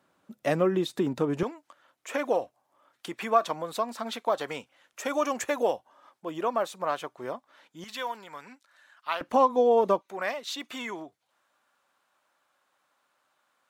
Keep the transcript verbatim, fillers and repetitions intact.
애널리스트 인터뷰 중 최고, 깊이와 전문성, 상식과 재미, 최고 중 최고, 뭐 이런 말씀을 하셨고요. 이재원님은 알파고 덕분에 씨피유